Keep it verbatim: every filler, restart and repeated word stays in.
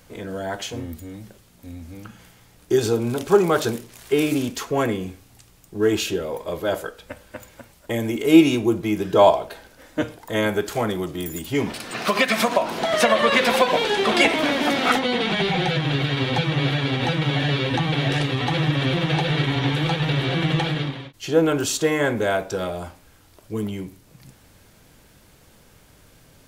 interaction mm-hmm. Mm-hmm. is a, pretty much an eighty twenty ratio of effort. And the eighty would be the dog, and the twenty would be the human. Go get the football! Someone go get the football! Go get it! She doesn't understand that uh, when you